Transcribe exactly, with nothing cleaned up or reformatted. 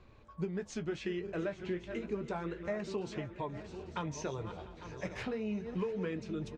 The Mitsubishi electric EcoDan air source heat pump and cylinder. A clean, low maintenance